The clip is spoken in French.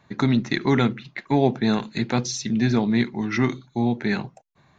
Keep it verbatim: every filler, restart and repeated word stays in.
Le Comité olympique européen et participe désormais aux Jeux européens.